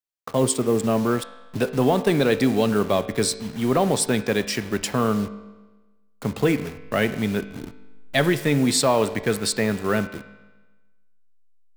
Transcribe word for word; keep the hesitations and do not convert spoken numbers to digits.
close to those numbers. The, the one thing that I do wonder about, because you would almost think that it should return completely, right? I mean, the, everything we saw was because the stands were empty.